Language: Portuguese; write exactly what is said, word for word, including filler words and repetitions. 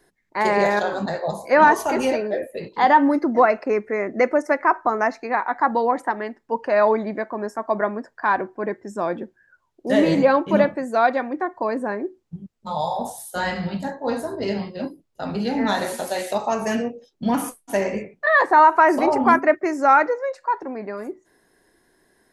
que ele achava o negócio. Eu acho Nossa, que ali era sim. perfeito. Era muito boa a equipe. Depois foi capando. Acho que acabou o orçamento porque a Olivia começou a cobrar muito caro por episódio. Um É, milhão e por não, episódio é muita coisa, hein? nossa, é muita coisa mesmo, viu? Tá milionária É. essa daí, só fazendo uma série. Ah, se ela faz vinte Só e uma. quatro episódios, vinte e quatro milhões.